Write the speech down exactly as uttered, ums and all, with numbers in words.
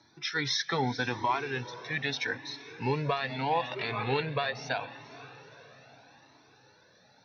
Elementary schools are divided into two districts, Mumbai North and Mumbai South.